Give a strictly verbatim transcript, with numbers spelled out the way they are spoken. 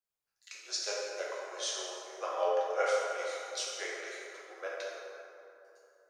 Gibt es denn in der Kommission überhaupt öffentlich zugängliche Dokumente?